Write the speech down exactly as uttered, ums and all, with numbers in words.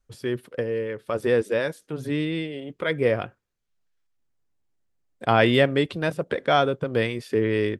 Você é, fazer exércitos e ir pra guerra. Aí é meio que nessa pegada também. Você